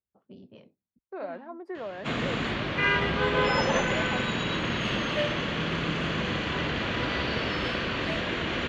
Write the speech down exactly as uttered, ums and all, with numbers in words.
一点。对啊，他们这种人是为钱不择手段，我觉得他们